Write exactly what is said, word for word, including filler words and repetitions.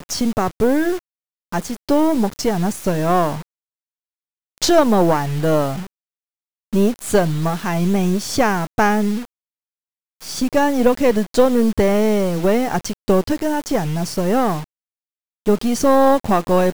아침밥을 아직도 먹지 않았어요. 这么晚了，你怎么还没下班? 시간 이렇게 늦었는데 왜 아직도 퇴근하지 않았어요? 여기서 과거의